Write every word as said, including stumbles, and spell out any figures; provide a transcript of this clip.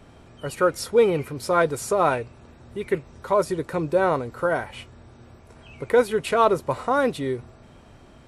or start swinging from side to side, he could cause you to come down and crash. Because your child is behind you,